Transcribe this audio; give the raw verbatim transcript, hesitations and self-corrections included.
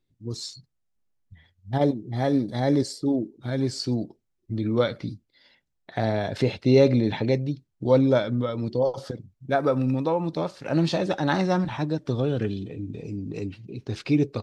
بص، هل هل هل السوق هل السوق دلوقتي آه في احتياج للحاجات دي ولا بقى متوفر؟ لا، بقى الموضوع متوفر. انا مش عايز، انا عايز اعمل حاجه تغير ال- ال- ال- ال- التفكير